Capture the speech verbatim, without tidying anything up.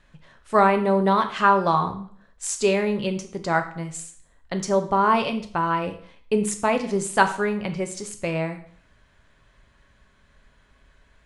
for I know not how long, staring into the darkness, until by and by, in spite of his suffering and his despair,